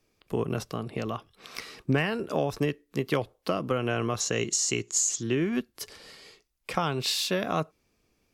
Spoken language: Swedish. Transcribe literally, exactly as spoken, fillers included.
på nästan hela. Men avsnitt nittioåtta börjar närma sig sitt slut. Kanske att